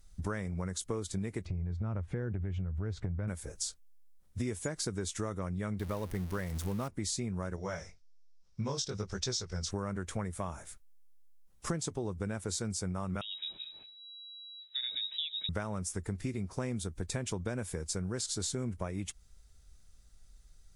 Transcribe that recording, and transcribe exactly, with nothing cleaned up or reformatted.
Brain when exposed to nicotine is not a fair division of risk and benefits. The effects of this drug on young developing brains will not be seen right away. Most of the participants were under twenty-five. Principle of beneficence and non-balance. Balance the competing claims of potential benefits and risks assumed by each